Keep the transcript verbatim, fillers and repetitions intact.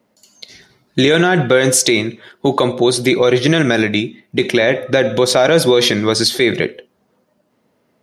Leonard Bernstein, who composed the original melody, declared that Bosara's version was his favorite.